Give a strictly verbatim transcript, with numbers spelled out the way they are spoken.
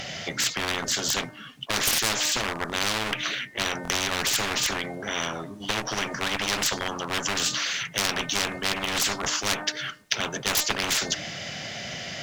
experiences. And our chefs are renowned, and they are sourcing uh, local ingredients along the rivers, and again, menus that reflect uh, the destinations.